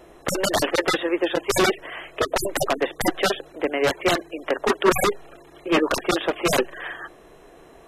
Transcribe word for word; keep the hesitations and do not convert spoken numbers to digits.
la Red de Servicios Sociales, que cuenta con despachos de mediación intercultural y educación social,